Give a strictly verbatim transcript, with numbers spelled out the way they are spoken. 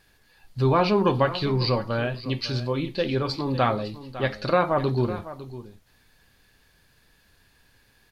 Wyłażą robaki różowe, nieprzyzwoite i rosną dalej, jak trawa do góry.